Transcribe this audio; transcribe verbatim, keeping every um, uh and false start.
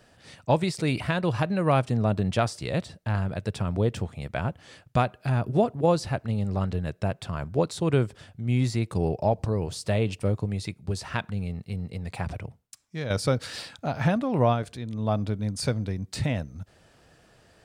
Obviously, Handel hadn't arrived in London just yet um, at the time we're talking about, but uh, what was happening in London at that time? What sort of music or opera or staged vocal music was happening in, in, in the capital? Yeah, so uh, Handel arrived in London in seventeen ten.